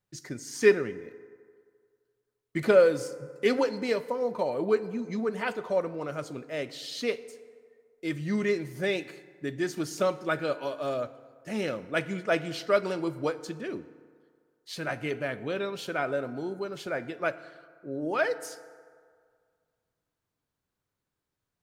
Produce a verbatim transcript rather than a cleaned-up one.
is considering it. Because it wouldn't be a phone call. It wouldn't you you wouldn't have to call them on a hustle and egg shit if you didn't think that this was something like a, a, a damn, like you like you struggling with what to do. Should I get back with him? Should I let him move with him? Should I get like what?